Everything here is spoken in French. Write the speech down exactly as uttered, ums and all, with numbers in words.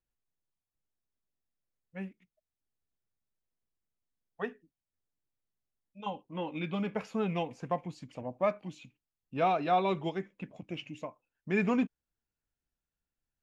Mais oui, non, non, les données personnelles, non, c'est pas possible, ça va pas être possible. Il y a, il y a l'algorithme qui protège tout ça. Mais les données